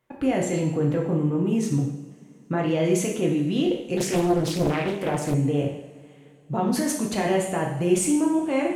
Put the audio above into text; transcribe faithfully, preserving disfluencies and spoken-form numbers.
terapia es el encuentro con uno mismo. María dice que vivir es evolucionar y trascender. Vamos a escuchar a esta décima mujer